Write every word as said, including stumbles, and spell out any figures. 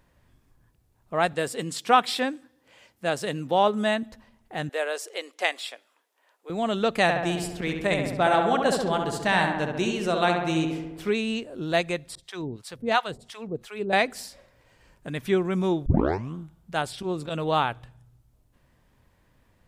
All right, there's instruction, there's involvement, and there is intention. We want to look at these three things, but I want us to understand that these are like the three-legged stools. If you have a stool with three legs, and if you remove one, that stool is going to what?